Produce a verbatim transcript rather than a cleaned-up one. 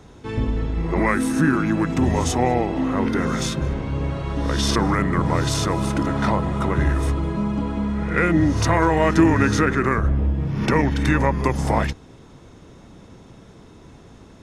Though I fear you would doom us all, Aldaris, I surrender myself to the Conclave. End Taro Adun, Executor! Don't give up the fight!